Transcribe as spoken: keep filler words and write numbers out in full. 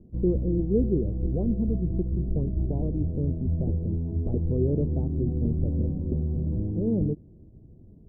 Through a rigorous one hundred sixty point quality assurance inspection by Toyota factory trained technicians, and